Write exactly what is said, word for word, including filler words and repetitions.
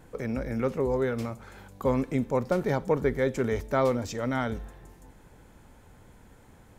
En, en el otro gobierno, con importantes aportes que ha hecho el Estado Nacional,